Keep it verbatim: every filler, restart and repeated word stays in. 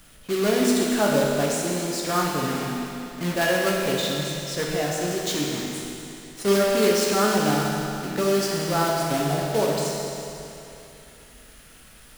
He learns to covet by seeming stronger men. In better locations, surpasses achievements. So if he is strong enough, he goes and robs them by force.